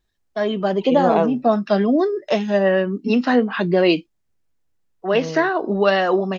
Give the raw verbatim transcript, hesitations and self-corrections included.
طيب بعد كده حلوة قوي. هجيب بنطلون آه، ينفع للمحجبات، مم. واسع و... وما